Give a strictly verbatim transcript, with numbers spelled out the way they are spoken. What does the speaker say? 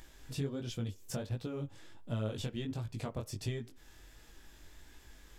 theoretisch, wenn ich die Zeit hätte. Äh, ich habe jeden Tag die Kapazität,